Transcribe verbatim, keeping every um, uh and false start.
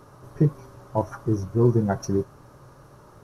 peak of his building actually.